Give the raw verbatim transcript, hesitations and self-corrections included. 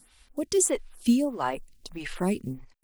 What does it feel like to be frightened?